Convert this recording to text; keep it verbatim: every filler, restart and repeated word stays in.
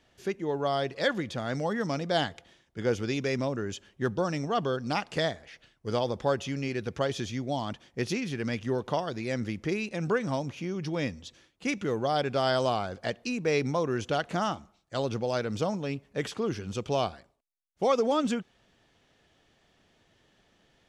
Fit your ride every time or your money back. Because with eBay Motors, you're burning rubber, not cash. With all the parts you need at the prices you want, it's easy to make your car the M V P and bring home huge wins. Keep your ride or die alive at ebay motors dot com. Eligible items only. Exclusions apply. For the ones who...